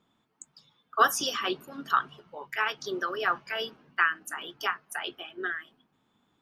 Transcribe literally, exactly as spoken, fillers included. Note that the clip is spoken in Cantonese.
嗰次喺觀塘協和街見到有雞蛋仔格仔餅賣